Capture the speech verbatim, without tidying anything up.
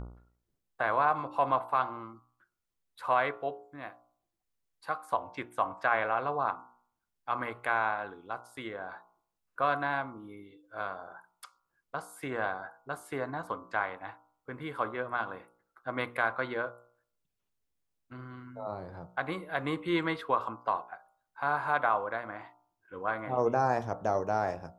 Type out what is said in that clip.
แต่ว่าพอมาฟังช้อยปุ๊บเนี่ยชักสองจิตสองใจแล้วระหว่างอเมริกาหรือรัสเซียก็น่ามีเอ่อรัสเซียรัสเซียน่าสนใจนะพื้นที่เขาเยอะมากเลยอเมริกาก็เยอะอืมใช่ครับอันนี้อันนี้พี่ไม่ชัวร์คำตอบอะถ้าถ้าเดาได้ไหมหรือว่าไงเดาได้ครับเดาได้ครับ